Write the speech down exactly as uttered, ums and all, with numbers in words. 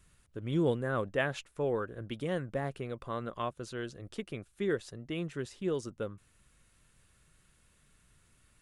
The mule now dashed forward and began backing upon the officers and kicking fierce and dangerous heels at them.